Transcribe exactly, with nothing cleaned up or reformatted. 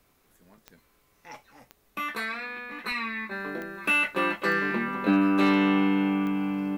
if you want to.